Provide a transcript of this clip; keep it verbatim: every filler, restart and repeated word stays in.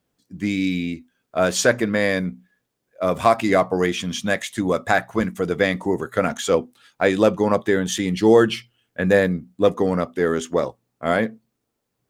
the uh, second man of hockey operations next to uh, Pat Quinn for the Vancouver Canucks. So I love going up there and seeing George, and then love going up there as well. All right.